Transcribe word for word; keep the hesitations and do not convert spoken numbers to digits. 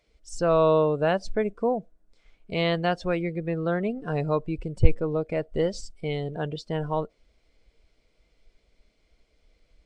So that's pretty cool. And that's what you're going to be learning. I hope you can take a look at this and understand how